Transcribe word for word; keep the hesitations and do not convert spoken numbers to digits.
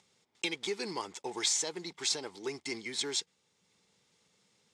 In a given month, over seventy percent of LinkedIn users